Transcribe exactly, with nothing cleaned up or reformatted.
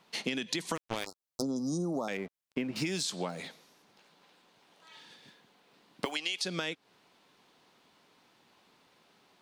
in a different way, in a new way, in his way. But we need to make